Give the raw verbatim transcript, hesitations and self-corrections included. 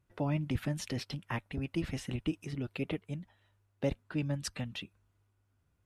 Point Defense Testing Activity Facility is located in Perquimans County.